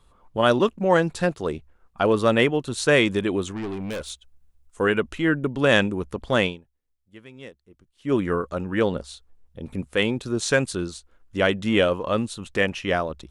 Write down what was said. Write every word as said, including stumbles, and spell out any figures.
When I looked more intently, I was unable to say that it was really mist, for it appeared to blend with the plain, giving it a peculiar unrealness, and conveying to the senses the idea of unsubstantiality.